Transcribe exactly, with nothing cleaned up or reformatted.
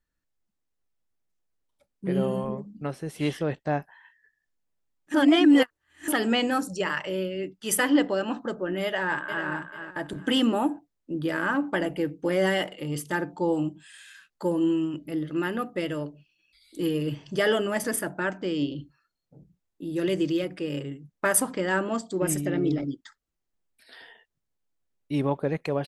pero Mm, no sé si eso está... Son hembras, al menos ya. Eh, quizás le podemos proponer a, a- a tu primo, ya, para que pueda eh, estar con, con el hermano, pero eh, ya lo nuestro es aparte y, y yo le diría que pasos que damos, tú vas a estar a mi ¿Y, ladito. y vos querés que vaya